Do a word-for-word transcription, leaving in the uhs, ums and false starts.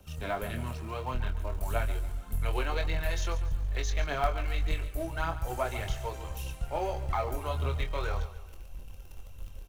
que la veremos luego en el formulario. Lo bueno que tiene eso es que me va a permitir una o varias fotos, o algún otro tipo de opción.